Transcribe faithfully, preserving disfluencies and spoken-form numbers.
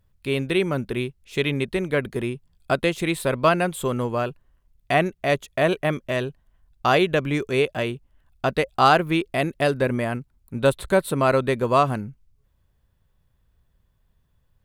ਕੇਂਦਰੀ ਮੰਤਰੀ ਸ਼੍ਰੀ ਨਿਤਿਨ ਗਡਕਰੀ ਅਤੇ ਸ਼੍ਰੀ Sarbanand Sonowal N H A M L, I W A ਆਈ ਅਤੇ ਆਰ ਵੀ ਐੱਨ ਐੱਲ ਦਰਮਿਆਨ ਦਸਤਖਤ ਸਮਾਰੋਹ ਦੇ ਗਵਾਹ ਹਨ।